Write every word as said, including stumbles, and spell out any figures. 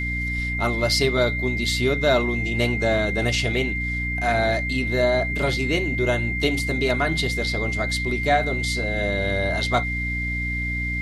en la seva condició de londinenc de, de naixement eh, i de resident durant temps també a Manchester, segons va explicar, doncs eh, es va